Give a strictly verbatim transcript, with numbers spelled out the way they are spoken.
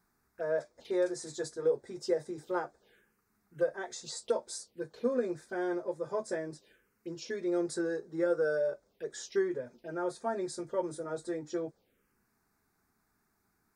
Uh, here, this is just a little P T F E flap that actually stops the cooling fan of the hot end intruding onto the, the other extruder. And I was finding some problems when I was doing dual